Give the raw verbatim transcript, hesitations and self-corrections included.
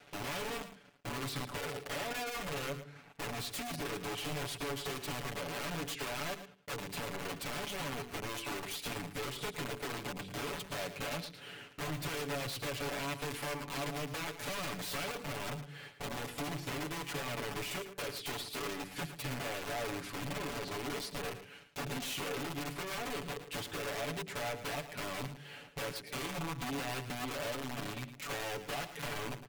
Ryan Lewis and Cole. On our air on this Tuesday edition of Sports Day Tampa Bay. I'm Rich Stroud of the Tampa Bay Times, along with producer Steve Burstick and the Thirty Bills podcast. Let me tell you about a special offer from Audible dot com. Sign up now and get a free thirty-day trial membership. That's just a fifteen dollars value for you as a listener to this show you do for Audible. Just go to audible trial dot com. That's A U D I B L E trial dot com.